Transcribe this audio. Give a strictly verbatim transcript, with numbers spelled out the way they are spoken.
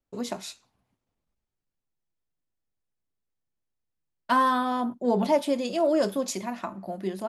五个小时。啊，我不太确定，因为我有做其他的航空，比如说